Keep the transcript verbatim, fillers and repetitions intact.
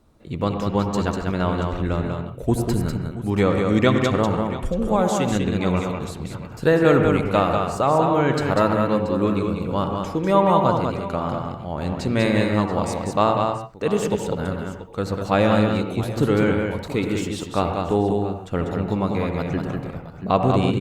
이번 두 번째 작품에 나오는 빌런 고스트는 무려 유령처럼 통과할 수 있는 능력을 갖고 있습니다. 트레일러를 보니까 싸움을 잘하는 건 물론이거니와 투명화가 되니까 어, 앤트맨하고 와스프가 때릴 수가 없잖아요. 그래서 과연 이 고스트를 어떻게 이길 수 있을까 또 저를 궁금하게 만들더라고요. 마블이